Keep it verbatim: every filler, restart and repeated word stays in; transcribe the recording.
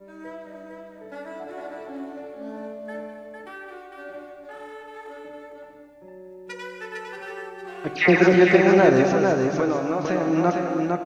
Aquí creo que tengo una de esas, bueno, no sé, no, no